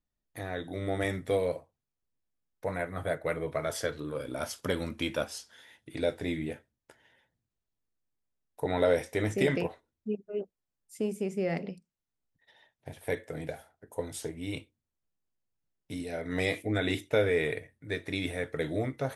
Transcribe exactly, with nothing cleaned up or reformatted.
en algún momento ponernos de acuerdo para hacer lo de las preguntitas y la trivia. ¿Cómo la ves? ¿Tienes Sí, te... tiempo? Sí, sí, sí, sí, dale. Perfecto, mira, conseguí y armé una lista de, de trivias de preguntas